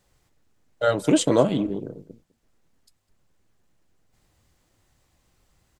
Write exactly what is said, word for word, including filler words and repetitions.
あ、それしかないよ。